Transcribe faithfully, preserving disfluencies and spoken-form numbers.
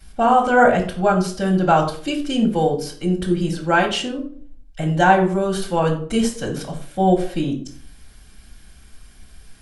Father at once turned about fifteen volts into his right shoe, and I rose for a distance of four feet.